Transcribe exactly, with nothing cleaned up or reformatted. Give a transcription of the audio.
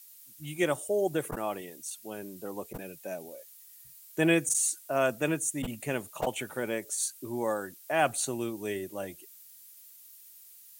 you get a whole different audience when they're looking at it that way. Then it's uh, then it's the kind of culture critics who are absolutely like